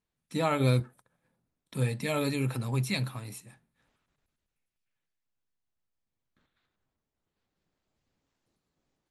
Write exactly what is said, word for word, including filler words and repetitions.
第二个，对，第二个就是可能会健康一些。